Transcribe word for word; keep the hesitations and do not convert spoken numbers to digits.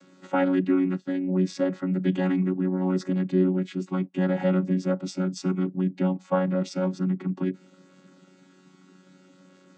finally doing the thing we said from the beginning that we were always going to do, which is like get ahead of these episodes so that we don't find ourselves in a complete